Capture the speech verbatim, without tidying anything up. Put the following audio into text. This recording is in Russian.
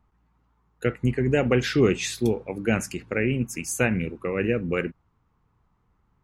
Как никогда большое число афганских провинций сами руководят борьбой